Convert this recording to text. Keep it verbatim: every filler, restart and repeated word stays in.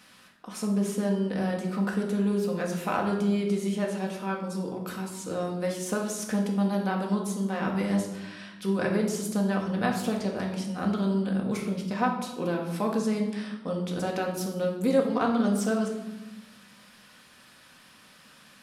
auch so ein bisschen äh, die konkrete Lösung. Also für alle, die, die sich jetzt halt fragen, so, oh krass, äh, welche Services könnte man dann da benutzen bei A W S? Du erwähnst es dann ja auch in dem Abstract, ihr habt eigentlich einen anderen äh, ursprünglich gehabt oder vorgesehen und seid dann zu einem wiederum anderen Service